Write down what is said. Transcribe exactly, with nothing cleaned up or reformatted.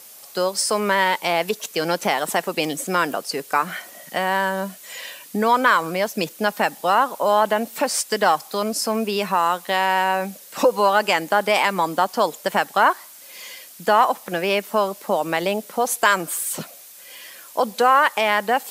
som er viktig å notere seg i forbindelse med Arendalsuka. Nå nærmer vi oss midten av februar, og den første datoen som vi har på vår agenda, det er mandag tolvte februar. Da åpner vi for påmelding på stands. Og da er det